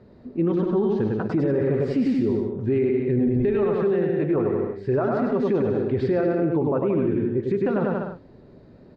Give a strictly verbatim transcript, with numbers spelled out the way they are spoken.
y no se producen. Si en el ejercicio del Ministerio de Relaciones Exteriores se dan situaciones que sean incompatibles, existen las